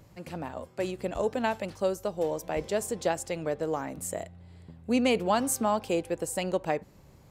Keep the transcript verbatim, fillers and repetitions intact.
and come out, but you can open up and close the holes by just adjusting where the lines sit. We made one small cage with a single pipe